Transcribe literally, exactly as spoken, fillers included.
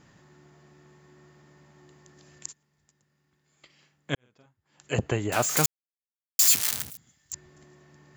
Это, это я сказал.